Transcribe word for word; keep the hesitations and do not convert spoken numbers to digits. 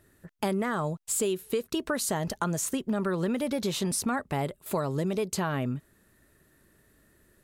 And now, save fifty percent on the Sleep Number limited edition smart bed for a limited time.